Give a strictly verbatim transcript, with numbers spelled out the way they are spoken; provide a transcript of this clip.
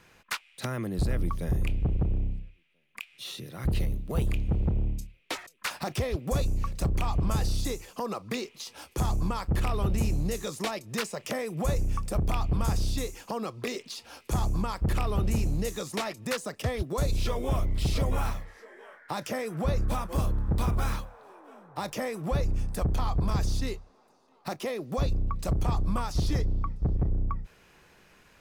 Timing is everything. Shit, I can't wait. I can't wait to pop my shit on a bitch. Pop my collar on these niggas like this. I can't wait to pop my shit on a bitch. Pop my collar on these niggas like this. I can't wait. Show up, show out. I can't wait. Pop up, pop out. I can't wait to pop my shit. I can't wait to pop my shit.